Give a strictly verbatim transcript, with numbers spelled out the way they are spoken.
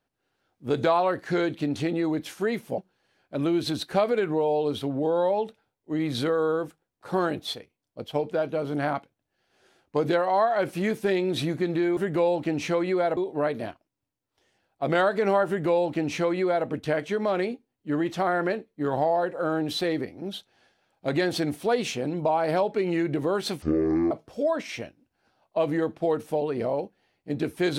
the dollar could continue its freefall and lose its coveted role as a world reserve currency. Let's hope that doesn't happen. But there are a few things you can do. Hartford Gold can show you how to do it right now. American Hartford Gold can show you how to protect your money, your retirement, your hard-earned savings against inflation by helping you diversify a portion of your portfolio into physical